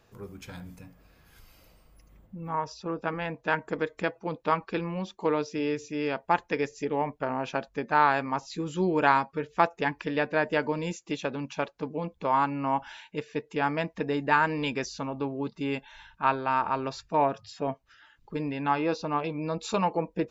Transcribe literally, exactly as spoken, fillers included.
producente. No, assolutamente, anche perché appunto anche il muscolo si, si- a parte che si rompe a una certa età, eh, ma si usura. Per Infatti anche gli atleti agonistici ad un certo punto hanno effettivamente dei danni che sono dovuti alla- allo sforzo. Quindi no, io sono, non sono competitiva